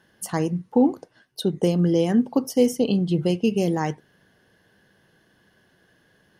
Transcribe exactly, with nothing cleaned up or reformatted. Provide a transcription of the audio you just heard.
Zeitpunkt, zu dem Lernprozesse in die Wege geleitet werden.